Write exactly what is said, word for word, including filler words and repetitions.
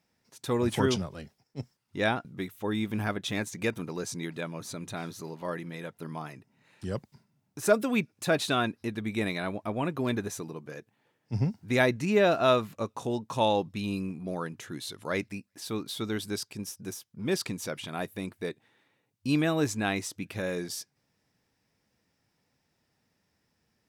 It's totally true. Unfortunately. Yeah, before you even have a chance to get them to listen to your demo, sometimes they'll have already made up their mind. Yep. Something we touched on at the beginning, and I, w- I want to go into this a little bit. Mm-hmm. The idea of a cold call being more intrusive, right? The so so there's this con- this misconception, I think, that email is nice because